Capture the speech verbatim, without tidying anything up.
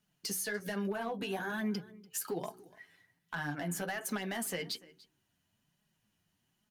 to serve them well beyond school. Um, and so that's my message.